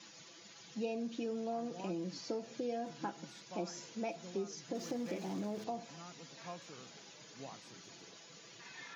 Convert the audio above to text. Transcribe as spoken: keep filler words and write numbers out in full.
Yen Pyeong and Sophia Hak has met this person that I know of. Not what the culture wants her to do.